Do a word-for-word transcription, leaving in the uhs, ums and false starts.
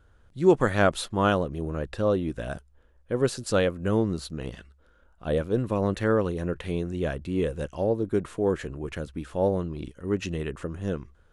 You will perhaps smile at me when I tell you that, ever since I have known this man, I have involuntarily entertained the idea that all the good fortune which has befallen me originated from him.